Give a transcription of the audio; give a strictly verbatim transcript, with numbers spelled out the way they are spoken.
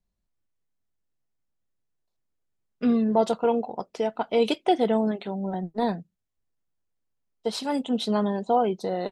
음, 맞아. 그런 것 같아. 약간 아기 때 데려오는 경우에는 이제 시간이 좀 지나면서 이제